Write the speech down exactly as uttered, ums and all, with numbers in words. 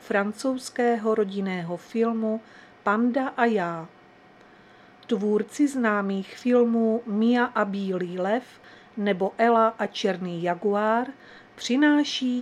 francouzského rodinného filmu Panda a já. Tvůrci známých filmů Mia a bílý lev nebo Ela a černý jaguár přináší